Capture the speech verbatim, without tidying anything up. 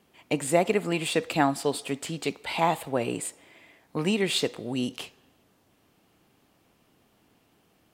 Executive Leadership Council Strategic Pathways Leadership Week